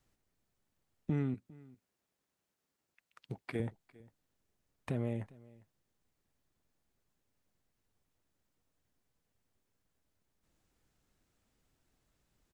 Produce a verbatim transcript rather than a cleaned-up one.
امم. اوكي. تمام.